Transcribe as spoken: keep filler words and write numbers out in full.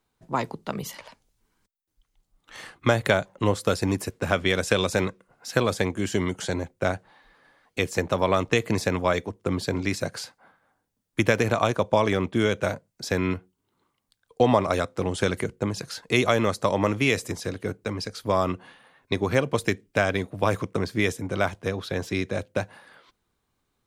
vaikuttamiselle. Mä ehkä nostaisin itse tähän vielä sellaisen, sellaisen kysymyksen, että, että sen tavallaan teknisen vaikuttamisen lisäksi pitää tehdä aika paljon työtä sen oman ajattelun selkeyttämiseksi. Ei ainoastaan oman viestin selkeyttämiseksi, vaan niin kuin helposti tämä niin kuin vaikuttamisviestintä lähtee usein siitä, että